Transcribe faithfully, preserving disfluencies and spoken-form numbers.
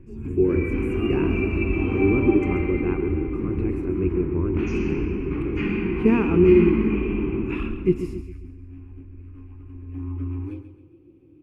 Before it's yeah. I would love you to talk about that within the context of making a bondage. Yeah, I mean, it's